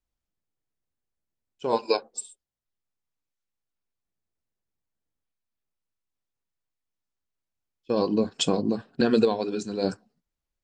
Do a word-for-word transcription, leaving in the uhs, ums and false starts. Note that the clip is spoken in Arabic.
شاء الله. ان شاء الله ان شاء الله نعمل ده مع بعض باذن الله.